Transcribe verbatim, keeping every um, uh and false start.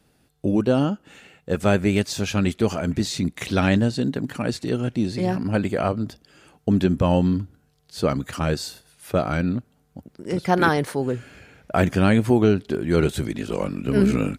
Oder äh, weil wir jetzt wahrscheinlich doch ein bisschen kleiner sind im Kreis derer, die sich ja. am Heiligabend um den Baum zu einem Kreis vereinen. Kanarienvogel. Ein Kanarienvogel, ja, das ist zu wenig so. Da mhm. muss